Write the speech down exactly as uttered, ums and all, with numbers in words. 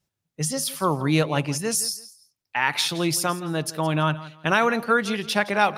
is this for real? Like, is this actually something that's going on? And I would encourage you to check it out.